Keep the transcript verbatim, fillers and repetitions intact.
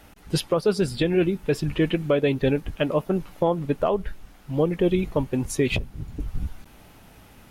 This process is generally facilitated by the Internet and often performed without monetary compensation.